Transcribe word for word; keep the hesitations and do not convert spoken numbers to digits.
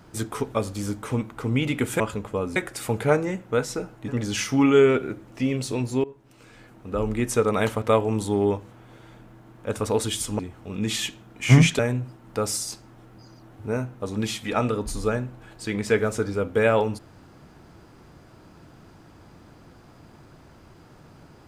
diese, also diese Com Comedic-Effekte machen quasi. Von Kanye, weißt du? Die mit diese Schule-Themes und so. Und darum geht es ja dann einfach darum, so etwas aus sich zu machen. Und nicht schüchtern, das, ne? Also nicht wie andere zu sein. Deswegen ist ja ganz dieser Bär und so.